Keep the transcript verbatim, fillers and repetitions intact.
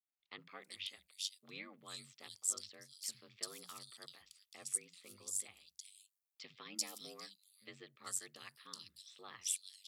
and partnership, we're one step closer to fulfilling our purpose every single day. To find out more, visit parker.com slash